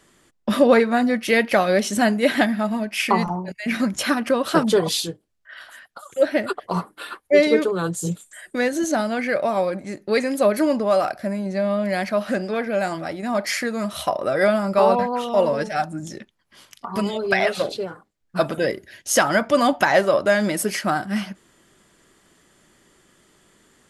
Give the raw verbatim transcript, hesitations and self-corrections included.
我一般就直接找一个西餐店，然后吃一顿哦，那种加州很汉堡。正式对，哦，你这个因为重量级。每次想都是哇，我已我已经走这么多了，肯定已经燃烧很多热量了吧，一定要吃一顿好的，热量高的犒劳一哦下自己，不能哦，原来是白走。这样。啊，不对，想着不能白走，但是每次吃完，哎，